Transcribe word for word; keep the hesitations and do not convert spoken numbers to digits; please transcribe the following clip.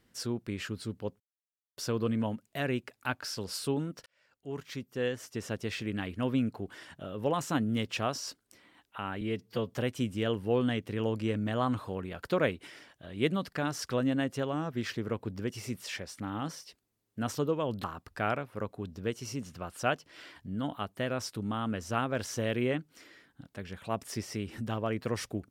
píšucu pod pseudonymom Erik Axel Sund. Určite ste sa tešili na ich novinku. Volá sa Nečas a je to tretí diel voľnej trilógie Melanchólia, ktorej jednotka Sklenené tela vyšli v roku dvetisícšestnásť, nasledoval Dábkar v roku dvetisícdvadsať, no a teraz tu máme záver série, takže chlapci si dávali trošku